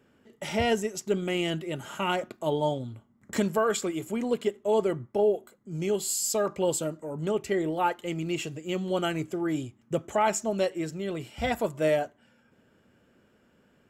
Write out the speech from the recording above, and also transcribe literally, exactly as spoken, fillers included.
has its demand in hype alone. Conversely, if we look at other bulk mil surplus or, or military-like ammunition, the M one ninety-three, the pricing on that is nearly half of that